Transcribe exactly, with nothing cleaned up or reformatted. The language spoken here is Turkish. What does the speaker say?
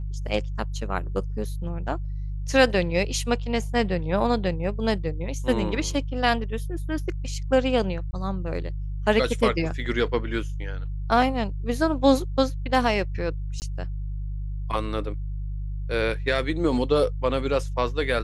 İşte e-kitapçı vardı, bakıyorsun oradan. Tıra dönüyor, iş makinesine dönüyor, ona dönüyor, buna dönüyor. İstediğin gibi Hmm. şekillendiriyorsun. Üstüne üstlük ışıkları yanıyor falan böyle. Kaç Hareket farklı ediyor. figür yapabiliyorsun yani. Aynen. Biz onu bozup bozup bir daha yapıyorduk işte. Anladım. Ee, ya bilmiyorum, o da bana biraz fazla geldi.